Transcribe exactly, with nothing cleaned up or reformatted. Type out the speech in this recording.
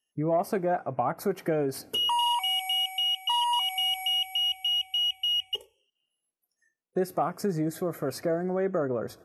You also get a box which goes This box is useful for scaring away burglars.